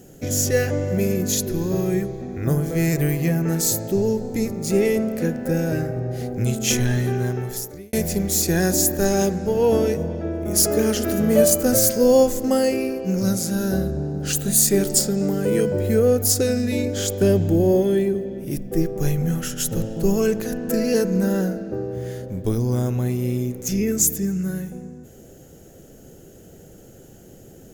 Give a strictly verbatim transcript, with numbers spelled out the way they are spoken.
Мечтою, но верю я, наступит день, когда нечаянно мы встретимся с тобой, и скажут вместо слов мои глаза, что сердце мое бьется лишь тобою. И ты поймешь, что только ты одна была моей единственной.